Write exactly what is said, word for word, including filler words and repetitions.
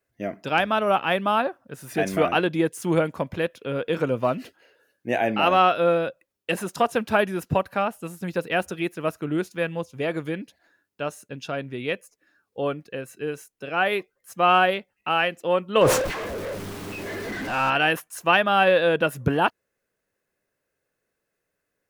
Ja. Dreimal oder einmal? Es ist jetzt einmal. Für alle, die jetzt zuhören, komplett äh, irrelevant. Nee, einmal. Aber äh, es ist trotzdem Teil dieses Podcasts. Das ist nämlich das erste Rätsel, was gelöst werden muss. Wer gewinnt, das entscheiden wir jetzt. Und es ist drei, zwei, eins und los. Ah, da ist zweimal äh, das Blatt.